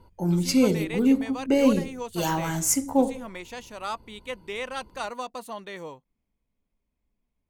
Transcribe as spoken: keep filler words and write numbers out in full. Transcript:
omuceere guli ku bbeeyi ya wansiko. ਤੁਸੀਂ ਹਮੇਸ਼ਾ ਸ਼ਰਾਬ ਪੀ ਕੇ ਦੇਰ ਰਾਤ ਘਰ ਵਾਪਸ ਆਉਂਦੇ ਹੋ।